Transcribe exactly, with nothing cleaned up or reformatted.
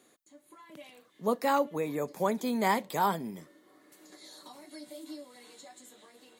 Look out where you're pointing that gun. All right, Bree, thank you. We're going to get you out to some breaking